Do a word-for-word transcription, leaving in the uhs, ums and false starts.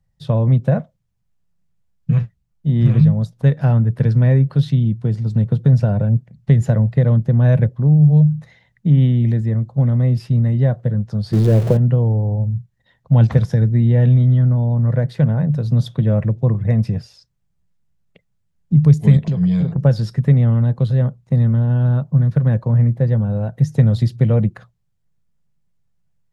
a vomitar y lo Ujú. llevamos te- a donde tres médicos y pues los médicos pensaron, pensaron que era un tema de reflujo y les dieron como una medicina y ya, pero entonces ya cuando, como al tercer día el niño no, no reaccionaba, entonces nos tocó llevarlo por urgencias. Y pues te- Uy, qué lo, que lo miedo. que pasó es que tenía una cosa, llama- tenía una, una enfermedad congénita llamada estenosis pelórica.